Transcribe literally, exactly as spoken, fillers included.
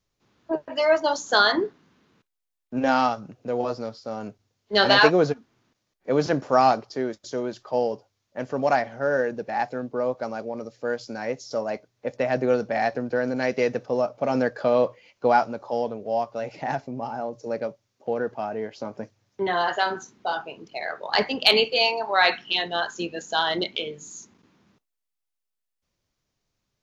There was no sun? Nah, there was no sun. No, and that... I think it was it was in Prague too, so it was cold. And from what I heard, the bathroom broke on like one of the first nights. So like if they had to go to the bathroom during the night, they had to pull up, put on their coat, go out in the cold and walk like half a mile to like a porta potty or something. No, that sounds fucking terrible. I think anything where I cannot see the sun is